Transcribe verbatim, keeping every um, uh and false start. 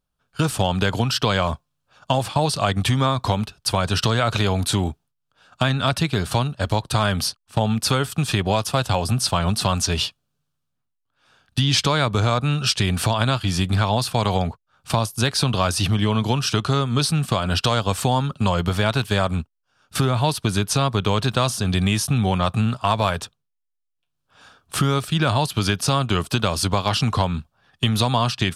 Reform der Grundsteuer. Auf Hauseigentümer kommt zweite Steuererklärung zu. Ein Artikel von Epoch Times vom zwölften Februar zweitausendzweiundzwanzig. Die Steuerbehörden stehen vor einer riesigen Herausforderung. Fast sechsunddreißig Millionen Grundstücke müssen für eine Steuerreform neu bewertet werden. Für Hausbesitzer bedeutet das in den nächsten Monaten Arbeit. Für viele Hausbesitzer dürfte das überraschend kommen. Im Sommer steht